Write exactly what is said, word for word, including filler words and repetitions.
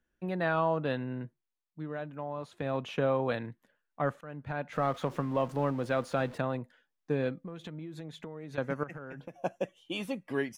hanging out, and we were at an All Else Failed show, and our friend Pat Troxel from Lovelorn was outside telling the most amusing stories I've ever heard. He's a great